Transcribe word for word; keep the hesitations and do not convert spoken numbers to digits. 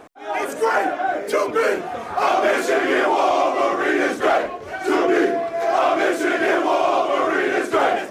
It's great to be a Michigan Wolverine. It's great to be a Michigan Wolverine. It's great.